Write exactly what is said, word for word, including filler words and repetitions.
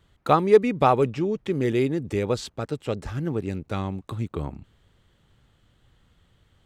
کامیٲبی باوجوٗد تہِ میٛلیے نہٕ دیوس پتہٕ ژۄدہَن ؤرۍیَن تام کٕہٕنۍ کٲم۔